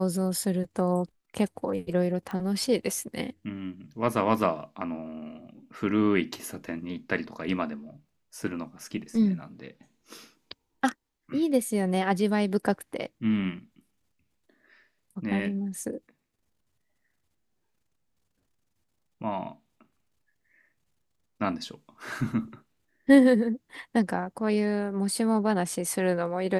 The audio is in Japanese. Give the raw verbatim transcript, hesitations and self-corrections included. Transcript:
想像すると結構いろいろ楽しいですね。うん、わざわざ、あのー古い喫茶店に行ったりとか今でもするのが好きですね、うん。なんで。あ、いいですよね。味わい深くて。うん。わかりね、ます。まあ、なんでしょう。なんかこういうもしも話するのもいろ